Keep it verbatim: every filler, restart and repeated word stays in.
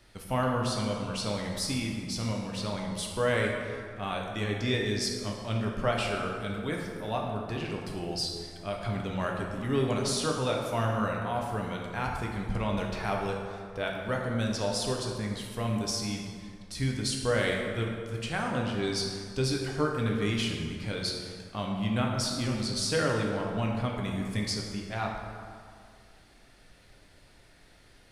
The farmers, some of them are selling him seed, and some of them are selling him spray. Uh, the idea is uh, under pressure, and with a lot more digital tools uh, coming to the market, that you really want to circle that farmer and offer them an app they can put on their tablet that recommends all sorts of things from the seed to the spray. The, the challenge is, does it hurt innovation? Because um, you, not, you don't necessarily want one company who thinks of the app